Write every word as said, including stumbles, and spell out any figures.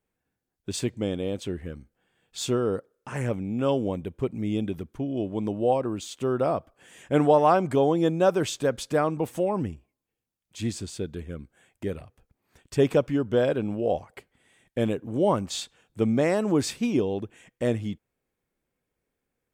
The sick man answered him, Sir, I have no one to put me into the pool when the water is stirred up, and while I'm going, another steps down before me. Jesus said to him, Get up, take up your bed and walk. And at once the man was healed, and he